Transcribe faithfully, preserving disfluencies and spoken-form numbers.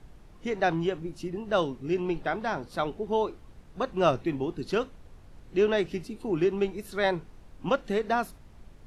hiện đảm nhiệm vị trí đứng đầu Liên minh tám đảng trong Quốc hội, bất ngờ tuyên bố từ chức. Điều này khiến chính phủ Liên minh Israel mất thế đa